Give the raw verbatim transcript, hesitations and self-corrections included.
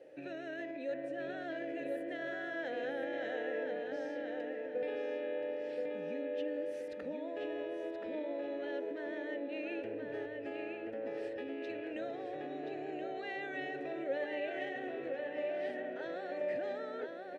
Burn your darkest nights. You just call, call out my name, my name. And you know, you know wherever I am, I'll come.